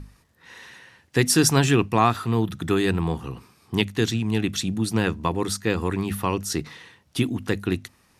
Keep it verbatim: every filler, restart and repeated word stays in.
Teď se snažil pláchnout, kdo jen mohl. Někteří měli příbuzné v bavorské Horní Falci, ti utekli k